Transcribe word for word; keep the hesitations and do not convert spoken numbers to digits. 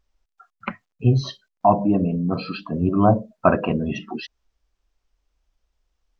És òbviament no sostenible perquè no és possible.